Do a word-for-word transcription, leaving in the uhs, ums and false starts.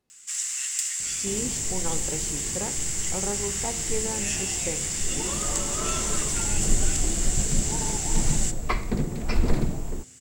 Si ix una altra xifra, el resultat queda en suspens.